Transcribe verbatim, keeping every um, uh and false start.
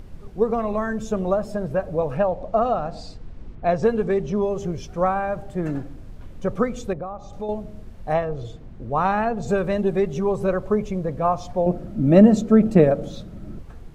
We're going to learn some lessons that will help us as individuals who strive to, to preach the gospel, as wives of individuals that are preaching the gospel, ministry tips